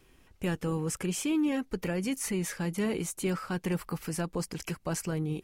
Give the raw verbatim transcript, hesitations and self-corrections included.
пятого воскресения, по традиции, исходя из тех отрывков из апостольских посланий